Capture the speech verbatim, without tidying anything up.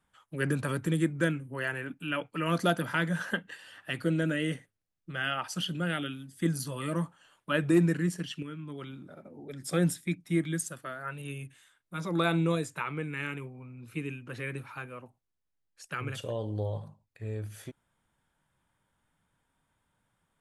بجد انت فدتني جدا، ويعني لو لو انا طلعت بحاجه هيكون ان انا ايه، ما احصرش دماغي على الفيلد الصغيره، وقد ايه ان الريسيرش مهم وال... والساينس فيه كتير لسه، فيعني نسال الله يعني ان هو يستعملنا يعني، ونفيد البشريه دي في حاجه يا رب. ان يستعملك. شاء الله. إيه، في